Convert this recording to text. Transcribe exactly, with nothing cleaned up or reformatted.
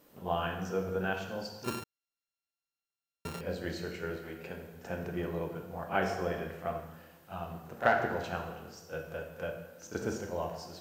lines of the Nationals. As researchers, we can tend to be a little bit more isolated from um, the practical challenges that, that, that statistical offices